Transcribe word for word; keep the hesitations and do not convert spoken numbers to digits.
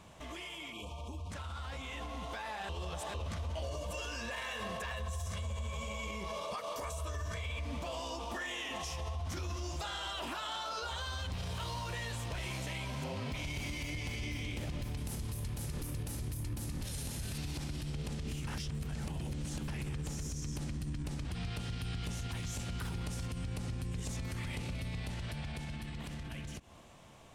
We who die in battle over land and sea, across the rainbow bridge to Valhalla, Odin is waiting for me. He ushered my robes of ice. His icy coat is gray.